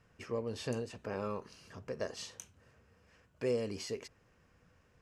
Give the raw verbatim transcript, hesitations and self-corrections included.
Robinson, it's about, I bet that's barely six.